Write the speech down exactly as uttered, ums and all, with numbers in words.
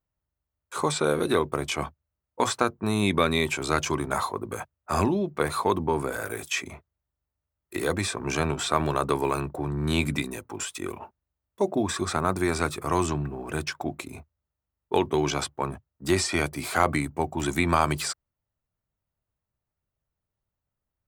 José vedel prečo. Ostatní iba niečo začuli na chodbe. Hlúpe chodbové reči. Ja by som ženu samu na dovolenku nikdy nepustil. Pokúsil sa nadviazať rozumnú reč Kuky. Bol to už aspoň desiatý chabý pokus vymámiť